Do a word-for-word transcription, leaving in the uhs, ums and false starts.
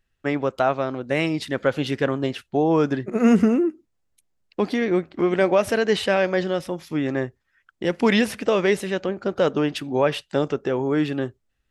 Também botava no dente, né? Pra fingir que era um dente podre. Uhum. O que, o, o negócio era deixar a imaginação fluir, né? E é por isso que talvez seja tão encantador, a gente gosta tanto até hoje, né?